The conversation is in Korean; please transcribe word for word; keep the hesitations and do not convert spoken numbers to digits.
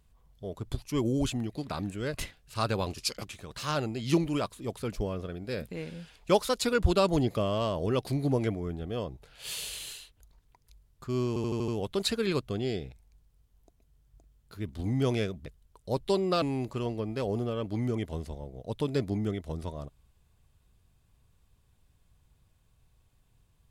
어, 그 북조의 오백오십육 국, 남조의 사 대 왕조 쭉 이렇게 다 하는데 이 정도로 약, 역사를 좋아하는 사람인데 네. 역사책을 보다 보니까 어느 날 궁금한 게 뭐였냐면 그 어떤 책을 읽었더니 그게 문명의 어떤 날 그런 건데 어느 나라는 문명이 번성하고 어떤 데는 문명이 번성 안 하고